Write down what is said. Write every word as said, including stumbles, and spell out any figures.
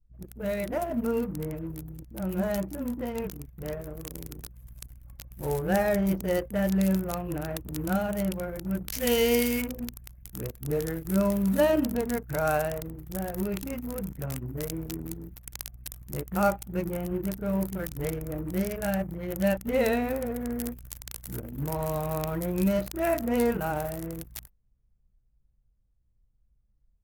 Böyle moving, momentum there to sell. Oh, Larry said that live long night, and not a word would say. With bitter groans and bitter cries, I wish it would come day. The cock began to crow for day, and daylight did appear. Good morning, Mister Daylight.